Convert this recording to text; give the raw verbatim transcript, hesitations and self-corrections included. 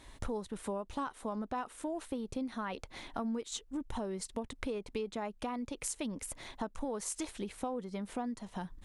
paused before a platform about four feet in height, on which reposed what appeared to be a gigantic sphinx, her paws stiffly folded in front of her.